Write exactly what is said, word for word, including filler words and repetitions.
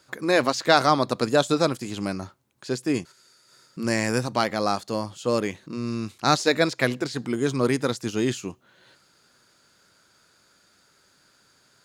Ναι, βασικά γάμα, τα παιδιά σου δεν θα είναι ευτυχισμένα. Ξέρεις τι? Ναι, δεν θα πάει καλά αυτό. Sorry. Mm, ας έκανες καλύτερες επιλογές νωρίτερα στη ζωή σου.